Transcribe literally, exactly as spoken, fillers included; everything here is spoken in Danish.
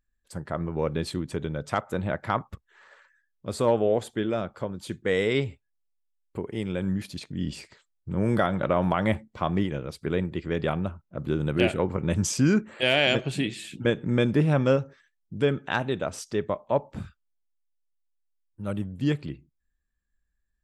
sådan kampe, hvor det ser ud til, at den er tabt, den her kamp. Og så er vores spillere kommet tilbage på en eller anden mystisk vis. Nogle gange er der jo mange parametre, der spiller ind. Det kan være, at de andre er blevet nervøse ja. over på den anden side. Ja, ja, men, præcis. Men, men det her med, hvem er det, der stepper op, når det virkelig